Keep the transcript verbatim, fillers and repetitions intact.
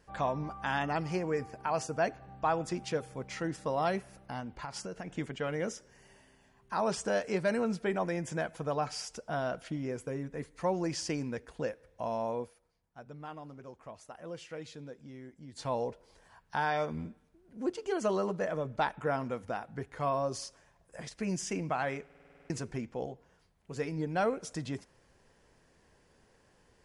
Com, and I'm here with Alistair Begg, Bible teacher for Truth for Life and pastor. Thank you for joining us. Alistair, if anyone's been on the internet for the last uh, few years, they, they've probably seen the clip of uh, the man on the middle cross, that illustration that you, you told. Um, would you give us a little bit of a background of that? Because it's been seen by millions of people. Was it in your notes? Did you...